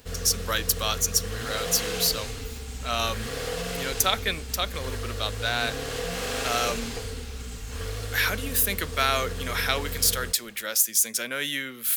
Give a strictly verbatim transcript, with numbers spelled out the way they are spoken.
some bright spots and some reroutes here. So, um, you know, talking talking a little bit about that. Um, how do you think about, you know, how we can start to address these things? I know you've